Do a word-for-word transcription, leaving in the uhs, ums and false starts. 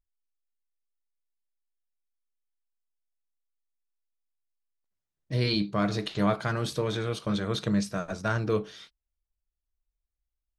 Hey, parce, qué bacanos todos esos consejos que me estás dando.